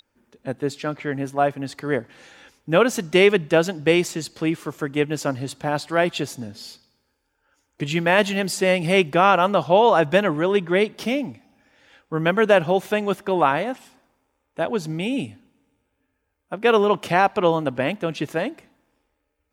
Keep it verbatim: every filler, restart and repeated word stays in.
at this juncture in his life and his career. Notice that David doesn't base his plea for forgiveness on his past righteousness. Could you imagine him saying, hey, God, on the whole, I've been a really great king. Remember that whole thing with Goliath? That was me. I've got a little capital in the bank, don't you think?